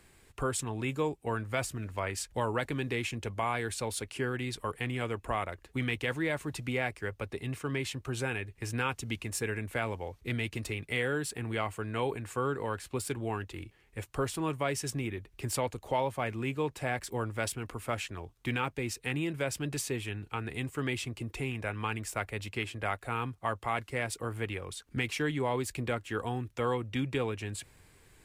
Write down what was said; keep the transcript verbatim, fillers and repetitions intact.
personal legal or investment advice, or a recommendation to buy or sell securities or any other product. We make every effort to be accurate, but the information presented is not to be considered infallible. It may contain errors, and we offer no inferred or explicit warranty. If personal advice is needed, consult a qualified legal, tax, or investment professional. Do not base any investment decision on the information contained on mining stock education dot com, our podcasts, or videos. Make sure you always conduct your own thorough due diligence